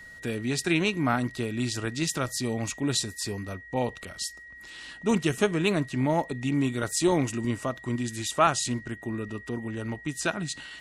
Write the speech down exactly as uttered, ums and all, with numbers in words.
via streaming, ma anche le registrazioni con le sezioni dal podcast. Dunque, fevelin anche mo di immigrazione, lo vi fatto quindi disfa sempre con il dottor Guglielmo Pizzalis,